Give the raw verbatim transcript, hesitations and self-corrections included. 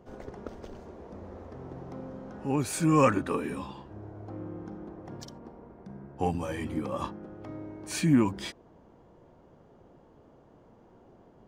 オスワルドよ、お前には強き